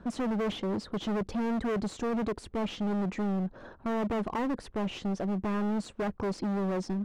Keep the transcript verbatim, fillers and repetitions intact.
Answer the wishes, which have attained to a distorted expression in the dream, are above all expressions of a boundless, reckless egoism.